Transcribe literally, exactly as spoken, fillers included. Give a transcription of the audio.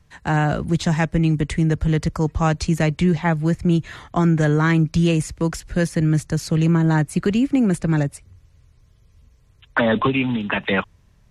uh, which are happening between the political parties. I do have with me on the line D A spokesperson, Mister Solly Malatsi. Good evening, Mister Malatsi. Uh, good evening, Katero.